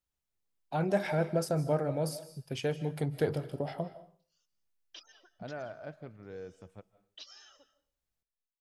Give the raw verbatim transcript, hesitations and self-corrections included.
عندك حاجات مثلا بره مصر انت شايف ممكن تقدر تروحها؟ انا اخر سفر